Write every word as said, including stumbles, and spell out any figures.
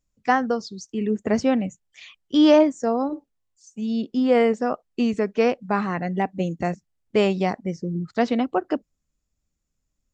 modificando sus ilustraciones. Y eso, sí, y eso hizo que bajaran las ventas de ella, de sus ilustraciones, porque